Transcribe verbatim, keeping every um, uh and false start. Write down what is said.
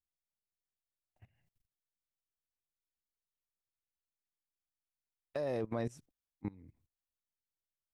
É, mas. hum,